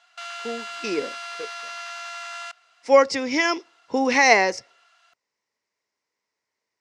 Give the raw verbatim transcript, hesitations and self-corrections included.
who hear. For to him who has